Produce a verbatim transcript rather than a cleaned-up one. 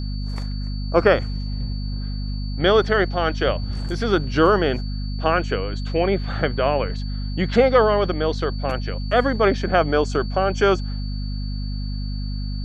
Okay, military poncho. This is a German poncho. It's twenty-five dollars. You can't go wrong with a Milsurp poncho. Everybody should have Milsurp ponchos.